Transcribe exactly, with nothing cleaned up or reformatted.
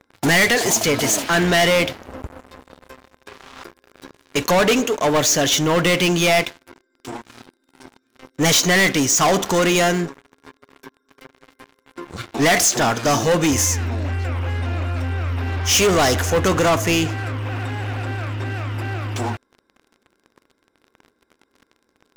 Marital status unmarried. According to our search, no dating yet. Nationality South Korean. Let's start the hobbies. She like photography.